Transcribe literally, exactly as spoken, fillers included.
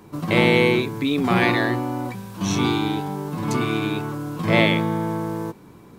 A, B minor, G, D, A.